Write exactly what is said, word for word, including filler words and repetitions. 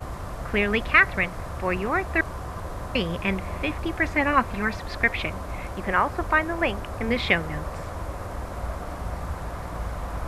Clearly Catherine for your thirty and fifty percent off your subscription. You can also find the link in the show notes.